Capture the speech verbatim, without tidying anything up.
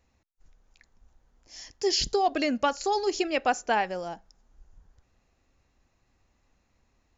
Ты что блин подсолнухи мне поставила?